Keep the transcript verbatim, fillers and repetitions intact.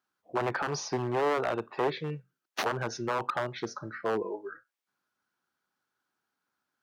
When it comes to neural adaptation, one has no conscious control over it.